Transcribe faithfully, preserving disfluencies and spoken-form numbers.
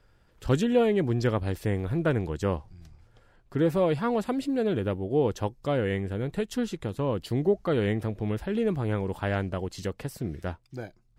저질 여행에 문제가 발생한다는 거죠. 음. 그래서 향후 삼십 년을 내다보고 저가 여행사는 퇴출시켜서 중고가 여행 상품을 살리는 방향으로 가야 한다고 지적했습니다. 네.